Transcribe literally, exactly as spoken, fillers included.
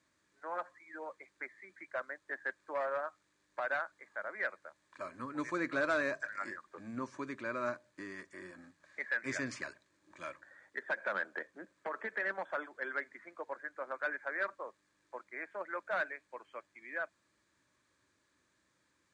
no ha sido específicamente exceptuada para estar abierta. Claro, no, no fue declarada, eh, no fue declarada eh, eh, esencial. esencial. Claro. Exactamente. ¿Por qué tenemos el veinticinco por ciento de los locales abiertos? Porque esos locales, por su actividad